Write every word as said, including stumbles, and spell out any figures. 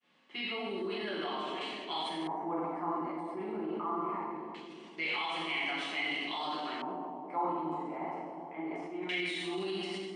People who win the lottery often would become extremely unhappy. They often end up spending all the money, going into debt, and experience ruined